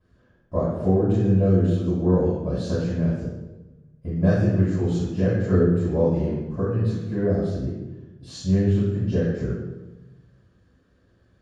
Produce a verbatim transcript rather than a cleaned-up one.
brought forward to the notice of the world by such a method, a method which will subject her to all the impertinence of curiosity, the sneers of conjecture,